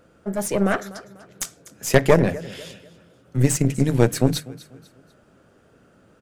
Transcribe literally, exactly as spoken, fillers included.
Und was ihr macht? Sehr gerne. Wir sind Innovations-